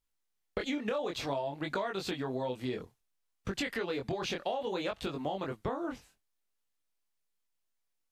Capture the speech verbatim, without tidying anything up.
But you know it's wrong regardless of your worldview, particularly abortion all the way up to the moment of birth.